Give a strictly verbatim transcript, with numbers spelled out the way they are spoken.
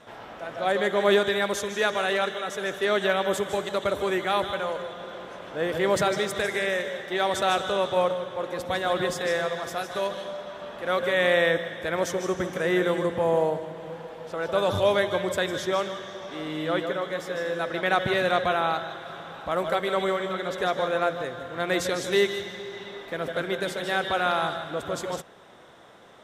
Tanto Jaime como yo teníamos un día para llegar con la selección, llegamos un poquito perjudicados, pero le dijimos al míster que, que íbamos a dar todo por porque España volviese a lo más alto. Creo que tenemos un grupo increíble, un grupo sobre todo joven, con mucha ilusión, y hoy creo que es la primera piedra para, para un camino muy bonito que nos queda por delante. Una Nations League que nos permite soñar para los próximos